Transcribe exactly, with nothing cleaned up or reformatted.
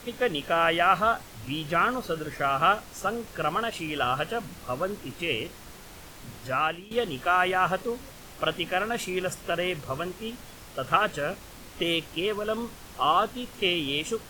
निकायाः बीजाणुसदृशाः संक्रमणशीलाः च भवन्ति चेत् जालीयनिकायाः तु प्रतिकरणशीलस्तरे भवन्ति तथा च ते केवलम् आतिथेयेषु